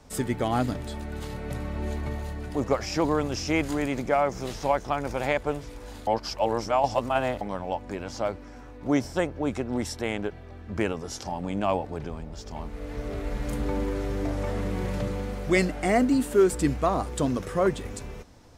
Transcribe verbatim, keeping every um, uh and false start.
Pacific Island. We've got sugar in the shed ready to go for the cyclone if it happens. I'm going to look better, so we think we can withstand it better this time. We know what we're doing this time. When Andy first embarked on the project,